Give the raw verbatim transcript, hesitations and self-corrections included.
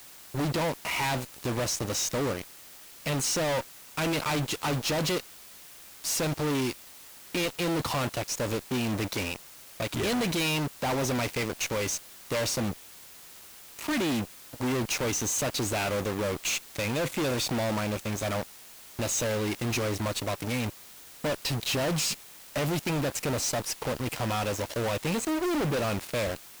we don't have the rest of the story. And so, I mean, I, I judge it simply in, in the context of it being the game. Like, yeah. in the game, that wasn't my favorite choice. There are some pretty weird choices such as that, or the roach thing. There are a few other small, minor things I don't necessarily enjoy as much about the game. But to judge everything that's going to subsequently come out as a whole, I think it's a little bit unfair.